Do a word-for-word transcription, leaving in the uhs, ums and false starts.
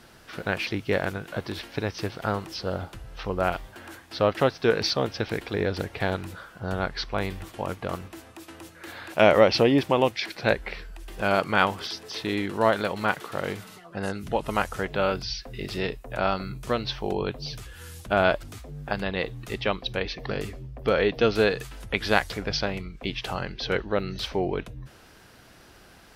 and actually get an, a definitive answer for that. So I've tried to do it as scientifically as I can, and I'll explain what I've done. Uh, right, so I used my Logitech uh, mouse to write a little macro, and then what the macro does is it um, runs forwards uh, and then it, it jumps basically, but it does it exactly the same each time, so it runs forward